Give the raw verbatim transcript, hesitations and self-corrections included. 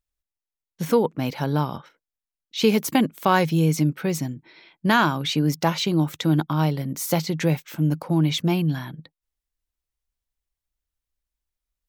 The thought made her laugh. She had spent five years in prison. Now she was dashing off to an island set adrift from the Cornish mainland.